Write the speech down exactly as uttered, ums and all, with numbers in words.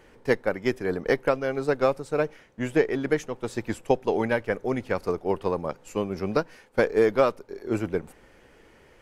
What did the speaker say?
Tekrar getirelim ekranlarınıza. Galatasaray yüzde elli beş nokta sekiz topla oynarken on iki haftalık ortalama sonucunda Galatasaray özür dilerim.